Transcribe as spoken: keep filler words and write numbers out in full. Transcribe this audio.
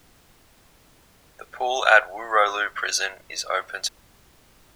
The pool at Wooroloo Prison is open to